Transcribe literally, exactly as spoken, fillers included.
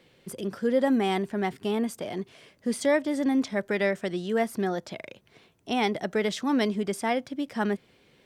included a man from Afghanistan who served as an interpreter for the U S military, and a British woman who decided to become a